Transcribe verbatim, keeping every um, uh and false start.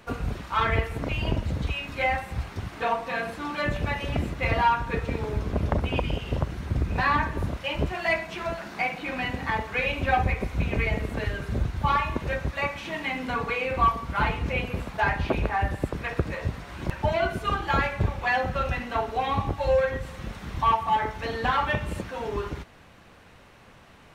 Our esteemed chief guest, Doctor Surajmani Stella Couture, D D, Ma'am's intellectual acumen and range of experiences find reflection in the wave of writings that she has scripted. I'd also like to welcome in the warm folds of our beloved school